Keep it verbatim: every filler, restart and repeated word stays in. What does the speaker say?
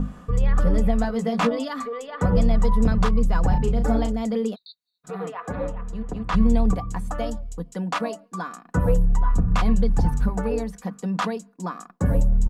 Killers and robbers, that Julia. Fucking that bitch with my boobies, I white beat her tongue like Natalia. Uh, you, you, you know that I stay with them great lines. And bitches' careers cut them break lines.